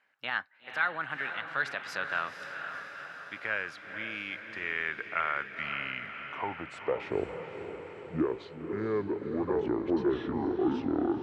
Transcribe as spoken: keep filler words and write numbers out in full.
Yeah, it's our one hundred first episode, though. Because we did uh, the COVID special. Yes, and we're not quite sure.